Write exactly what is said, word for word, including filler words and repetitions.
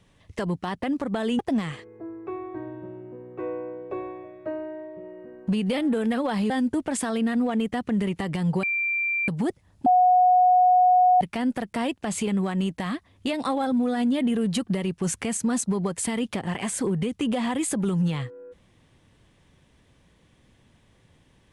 Kabupaten Perbaling Tengah. Bidan Dona Wahyu bantu persalinan wanita penderita gangguan tersebut terkait pasien wanita yang awal mulanya dirujuk dari Puskesmas Bobotsari ke R S U D tiga hari sebelumnya.